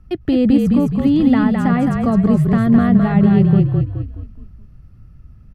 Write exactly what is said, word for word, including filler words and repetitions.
पेरिसको free Lachaise कब्रिस्तानमा गाडिएको